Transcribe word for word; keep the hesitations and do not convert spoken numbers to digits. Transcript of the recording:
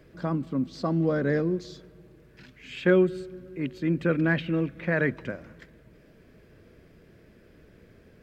come from somewhere else shows its international character.